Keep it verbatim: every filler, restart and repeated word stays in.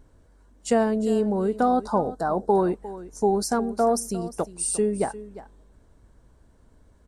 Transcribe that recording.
仗義每多屠狗輩，負心多是讀書人。